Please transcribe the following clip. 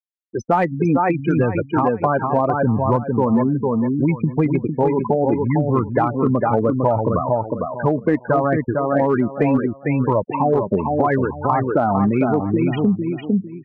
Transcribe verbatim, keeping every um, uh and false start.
Besides being featured as a top five Protestant drugstore news, we completed the protocol that you heard Doctor McCullough talk about. Cofix R X is already famous for a powerful virus hostile nasal station